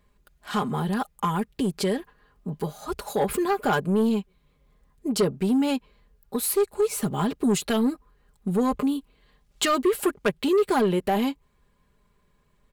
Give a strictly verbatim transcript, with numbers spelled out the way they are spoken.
ہمارا art teacher بہت خوفناک آدمی ہے۔ جب بھی میں اس سے کوئی سوال پوچھتا ہوں وہ اپنی چوبی فٹ پٹی نکال لیتا ہے۔